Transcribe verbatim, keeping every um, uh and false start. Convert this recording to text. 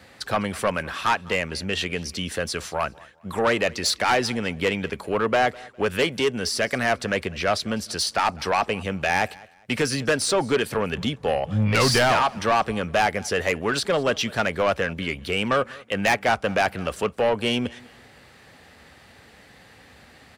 It's coming from, and hot damn is Michigan's defensive front. Great at disguising and then getting to the quarterback. What they did in the second half to make adjustments to stop dropping him back, because he's been so good at throwing the deep ball. No doubt. Stopped dropping him back and said, hey, we're just going to let you kind of go out there and be a gamer, and that got them back into the football game.